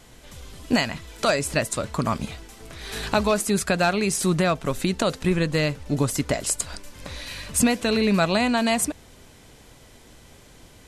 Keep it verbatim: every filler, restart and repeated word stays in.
Ne, ne, to je sredstvo ekonomije. A gosti u Skadarliji su deo profita od privrede ugostiteljstva. Smeta li Marlena, ne smeta